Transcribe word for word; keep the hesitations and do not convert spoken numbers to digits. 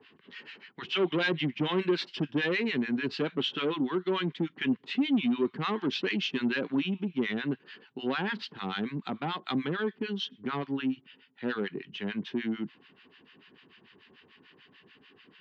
We're so glad you've joined us today, and in this episode, we're going to continue a conversation that we began last time about America's godly heritage. And to